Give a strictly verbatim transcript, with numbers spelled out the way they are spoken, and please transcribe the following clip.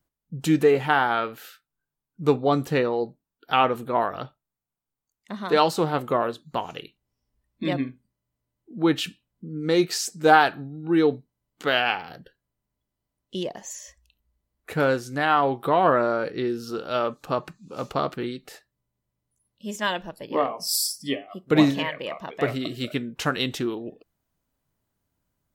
do they have the one-tailed out of Gaara. Uh-huh. They also have Gaara's body. Yep. Mm-hmm. Which makes that real bad. Yes. Because now Gaara is a pup, a puppet. He's not a puppet yet. Well, yeah. He but he can be a puppet. But he, he can turn into